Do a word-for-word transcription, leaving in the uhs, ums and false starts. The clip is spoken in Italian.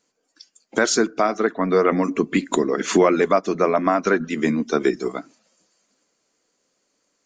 Perse il padre quando era molto piccolo e fu allevato dalla madre divenuta vedova.